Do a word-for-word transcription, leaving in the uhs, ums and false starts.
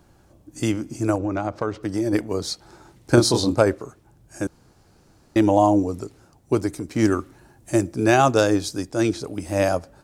You know, when I first began, it was pencils and paper, and came along with the, with the computer. And nowadays, the things that we have